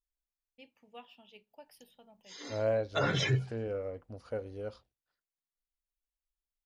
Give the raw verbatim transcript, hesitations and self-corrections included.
Et pouvoir changer quoi que ce soit dans ta vie. Ouais, j'ai Ah, j'ai j'ai- fait euh, avec mon frère hier.